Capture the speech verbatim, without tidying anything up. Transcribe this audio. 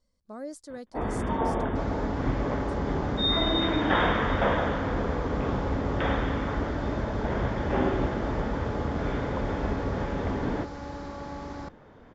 Marius directed his steps toward